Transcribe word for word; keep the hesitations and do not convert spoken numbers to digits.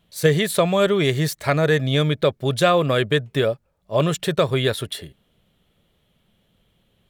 ସେହି ସମୟରୁ ଏହି ସ୍ଥାନରେ ନିୟମିତ ପୂଜା ଓ ନୈବେଦ୍ୟ ଅନୁଷ୍ଠିତ ହୋଇଆସୁଛି ।